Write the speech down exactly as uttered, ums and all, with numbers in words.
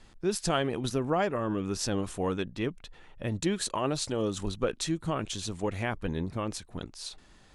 This time it was the right arm of the semaphore that dipped, and Duke's honest nose was but too conscious of what happened in consequence.